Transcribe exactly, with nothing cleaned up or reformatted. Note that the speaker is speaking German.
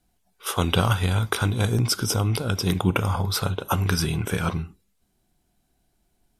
Von daher kann er insgesamt als ein guter Haushalt angesehen werden.